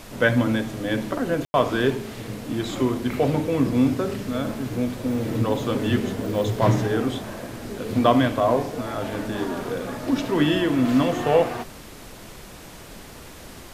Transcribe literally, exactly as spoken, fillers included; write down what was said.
permanentemente para a gente fazer isso de forma conjunta, né, junto com os nossos amigos, com os nossos parceiros. É fundamental, né, a gente é, construir um, não só